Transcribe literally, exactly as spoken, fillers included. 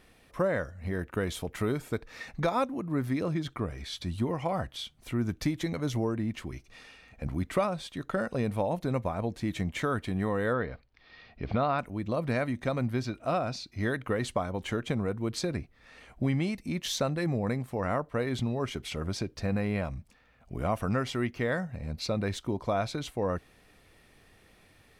Prayer here at Graceful Truth that God would reveal His grace to your hearts through the teaching of His Word each week. And we trust you're currently involved in a Bible teaching church in your area. If not, we'd love to have you come and visit us here at Grace Bible Church in Redwood City. We meet each Sunday morning for our praise and worship service at ten a.m. We offer nursery care and Sunday school classes for our